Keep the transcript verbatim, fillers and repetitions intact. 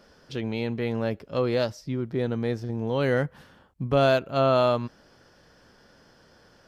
me and being like, oh yes, you would be an amazing lawyer. But um,